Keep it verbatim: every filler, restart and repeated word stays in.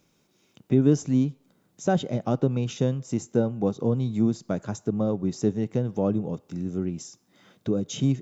previously such an automation system was only used by customer with significant volume of deliveries to achieve